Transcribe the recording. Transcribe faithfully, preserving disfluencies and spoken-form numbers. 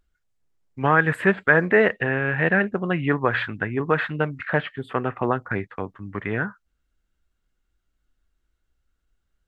Maalesef ben de e, herhalde buna yılbaşında, yılbaşından birkaç gün sonra falan kayıt oldum buraya.